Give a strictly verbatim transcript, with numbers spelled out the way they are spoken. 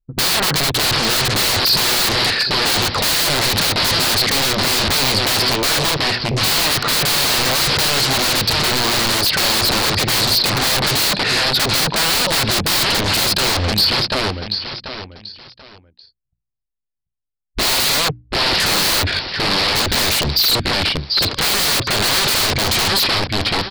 Patience.